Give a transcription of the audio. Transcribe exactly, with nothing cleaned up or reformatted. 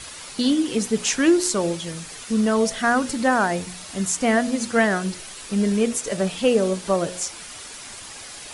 He is the true soldier who knows how to die and stand his ground in the midst of a hail of bullets.